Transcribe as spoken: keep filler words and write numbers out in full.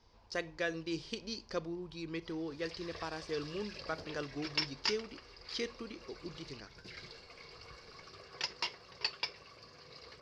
caggal nde heɗi kabaruji météo yaltine paracel mum batgal goguji kewɗi cettuɗi o udditi ngal